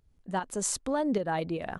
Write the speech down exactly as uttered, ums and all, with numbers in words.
That's a splendid idea.